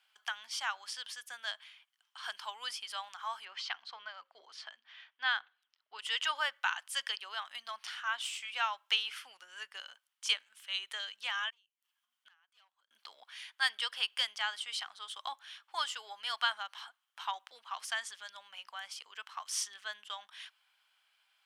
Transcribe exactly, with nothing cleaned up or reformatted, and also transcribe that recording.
当下我是不是真的很投入其中，然后有享受那个过程。那我觉得就会把这个有氧运动它需要背负的这个减肥的压力拿掉很多，那你就可以更加的去享受说，哦，或许我没有办法跑跑步跑三十分钟没关系，我就跑十分钟，